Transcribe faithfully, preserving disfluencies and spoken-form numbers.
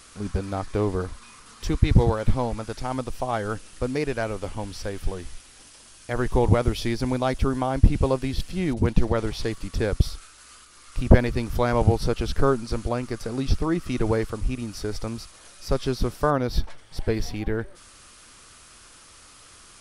we've been knocked over. Two people were at home at the time of the fire, but made it out of the home safely. Every cold weather season, we like to remind people of these few winter weather safety tips. Keep anything flammable, such as curtains and blankets, at least three feet away from heating systems, such as a furnace, space heater,